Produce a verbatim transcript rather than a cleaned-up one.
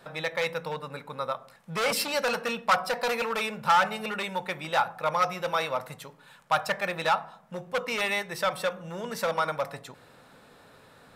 വിലക്കയറ്റ തോത് നിൽക്കുന്നത്. ദേശീയ തലത്തിൽ പച്ചക്കറികളുടെയും ധാന്യങ്ങളുടെയും ഒക്കെ വില ക്രമാതീതമായി വർദ്ധിച്ചു. പച്ചക്കറി വില മുപ്പത്തിയേഴ് ദശാംശം മൂന്ന് ശതമാനം വർദ്ധിച്ചു.